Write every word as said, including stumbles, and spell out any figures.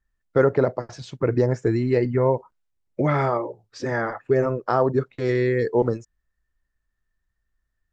pero que la pasé súper bien este día y yo, wow, o sea, fueron audios que, o mensajes